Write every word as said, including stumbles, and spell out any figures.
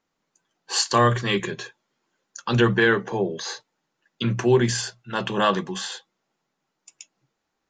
Stark naked, under bare poles, in puris naturalibus.